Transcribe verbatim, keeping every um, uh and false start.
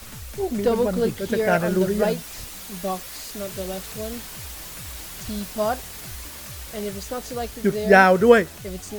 Double click here on the right box, not the left one. Teapot. And if it's not selected there, if it's